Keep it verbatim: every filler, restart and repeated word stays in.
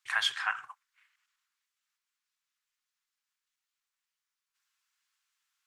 开始看了。